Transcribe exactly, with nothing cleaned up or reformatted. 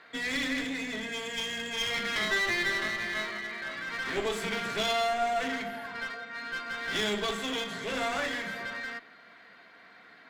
يا بصرة خايف يا بصرة خايف